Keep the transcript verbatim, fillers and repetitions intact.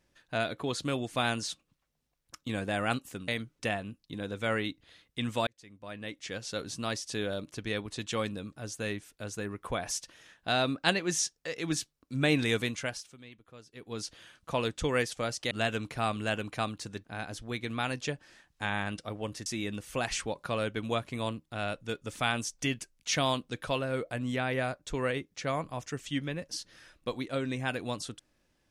Uh, of course, Millwall fans, you know, their anthem, Den, you know, they're very inviting by nature, so it was nice to um, to be able to join them as they've as they request. Um, and it was it was mainly of interest for me because it was Kolo Touré's first game. Let him come, let him come to the uh, as Wigan manager, and I wanted to see in the flesh what Kolo had been working on. Uh, the the fans did chant the Kolo and Yaya Touré chant after a few minutes, but we only had it once or twice.